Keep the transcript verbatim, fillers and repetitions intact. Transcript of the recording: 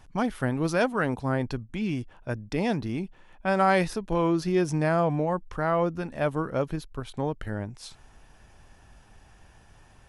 My friend was ever inclined to be a dandy, and I suppose he is now more proud than ever of his personal appearance.